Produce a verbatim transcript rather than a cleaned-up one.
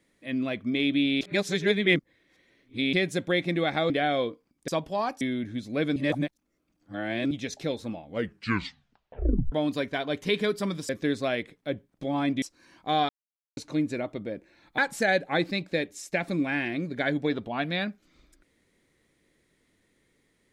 and like maybe he kids that break into a house out subplot dude who's living in it, all right, and he just kills them all, like just bones like that. Like take out some of the if there's like a blind dude, uh, just cleans it up a bit. That said, I think that Stephen Lang, the guy who played the blind man,